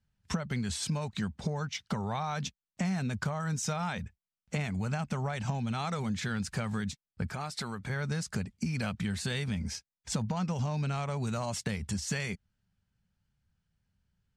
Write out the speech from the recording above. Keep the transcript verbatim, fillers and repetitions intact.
prepping to smoke your porch, garage, and the car inside. And without the right home and auto insurance coverage, the cost to repair this could eat up your savings. So bundle home and auto with Allstate to save.